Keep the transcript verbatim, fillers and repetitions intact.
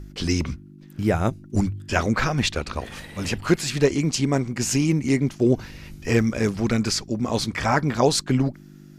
kleben. Ja. Und darum kam ich da drauf. Weil ich habe kürzlich wieder irgendjemanden gesehen, irgendwo, ähm, äh, wo dann das oben aus dem Kragen rausgelugt